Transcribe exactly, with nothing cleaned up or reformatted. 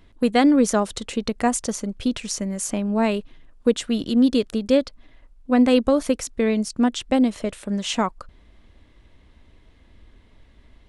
We then resolved to treat Augustus and Petrus in the same way, which we immediately did, when they both experienced much benefit from the shock.